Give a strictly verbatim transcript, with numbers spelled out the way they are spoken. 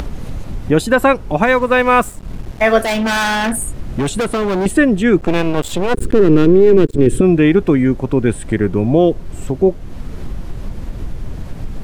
吉田さん、おはようございます。おはようございます。吉田さんはにせんじゅうきゅうねんのしがつから浪江町に住んでいるということですけれども、そこ